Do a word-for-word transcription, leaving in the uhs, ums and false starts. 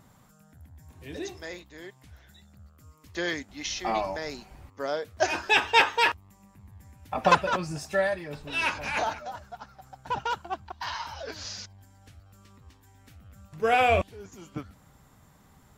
Is it's it? me, dude. Dude, you're shooting oh. me, bro. I thought that was the Stratios we were talking about. Bro, this is the